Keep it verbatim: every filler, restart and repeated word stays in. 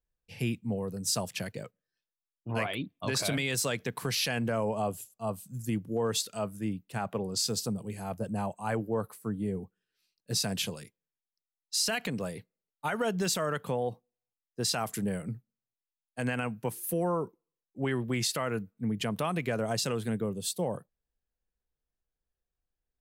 hate more than self-checkout. Like, right. Okay. This to me is like the crescendo of of the worst of the capitalist system that we have, that now I work for you, essentially. Secondly, I read this article this afternoon, and then I, before we we started and we jumped on together, I said I was going to go to the store.